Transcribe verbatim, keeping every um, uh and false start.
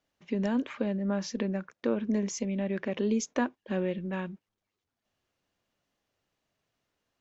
ciudad fue además redactor del semanario carlista "La Verdad".